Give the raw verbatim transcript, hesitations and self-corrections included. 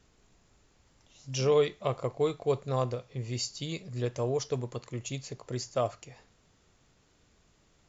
джой а какой код надо ввести для того чтобы подключиться к приставке